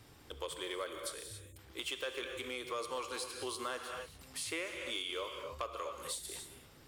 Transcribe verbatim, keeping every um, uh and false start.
после революции, и читатель имеет возможность узнать все ее подробности.